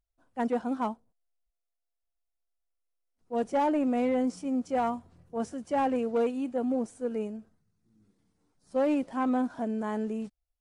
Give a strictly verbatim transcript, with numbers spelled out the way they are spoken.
感觉很好。我家里没人信教，我是家里唯一的穆斯林，所以他们很难理解